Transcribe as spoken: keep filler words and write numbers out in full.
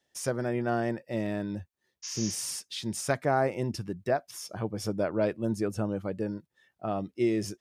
seven ninety-nine, and Shins- Shinsekai Into the Depths. I hope I said that right. Lindsay will tell me if I didn't. Um, is